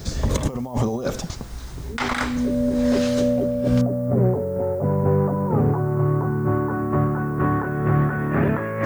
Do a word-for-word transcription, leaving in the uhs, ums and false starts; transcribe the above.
Put them on for the lift.